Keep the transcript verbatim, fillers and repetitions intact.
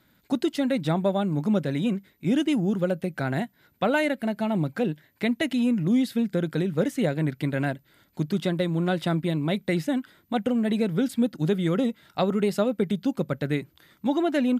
குத்துச்சண்டை ஜாம்பவான் முகமது அலியின் இறுதி ஊர்வலத்தை காண பல்லாயிரக்கணக்கான மக்கள் கென்டக்கியின் லூயிஸ்வில் தெருக்களில் வரிசையாக நிற்கின்றனர். குத்துச்சண்டை முன்னாள் சாம்பியன் மைக் டைசன் மற்றும் நடிகர் வில் ஸ்மித் உதவியோடு அவருடைய சவப்பெட்டி தூக்கப்பட்டது. முகமது அலியின்